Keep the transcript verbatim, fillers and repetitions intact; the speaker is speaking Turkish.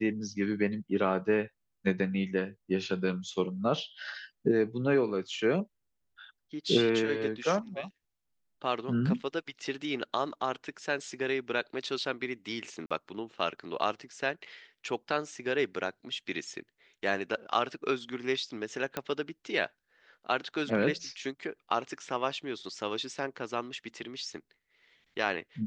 bahsettiğimiz gibi benim irade nedeniyle yaşadığım sorunlar e, buna yol açıyor. Hiç şöyle E, düşünme. galiba. Pardon, Hı, kafada bitirdiğin an artık sen sigarayı bırakmaya çalışan biri değilsin. Bak bunun farkında ol. Artık sen çoktan sigarayı bırakmış birisin. Yani da artık özgürleştin. Mesela kafada bitti ya. Artık özgürleştin evet. çünkü artık savaşmıyorsun. Savaşı sen kazanmış bitirmişsin. Yani